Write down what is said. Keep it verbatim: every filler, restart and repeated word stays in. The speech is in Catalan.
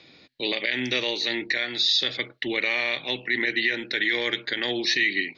La venda dels encants s'efectuarà el primer dia anterior que no ho sigui.